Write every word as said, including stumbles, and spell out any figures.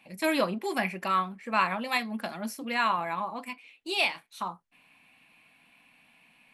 就是有一部分是钢，是吧？然后另外一部分可能是塑料，然后 OK，Yeah， 好。